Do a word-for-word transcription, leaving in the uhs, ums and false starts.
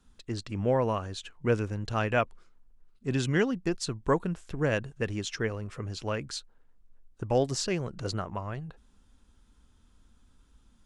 is demoralized rather than tied up. It is merely bits of broken thread that he is trailing from his legs. The bold assailant does not mind.